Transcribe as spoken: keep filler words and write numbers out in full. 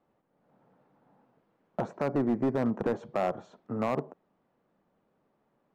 Està dividida en tres parts: nord,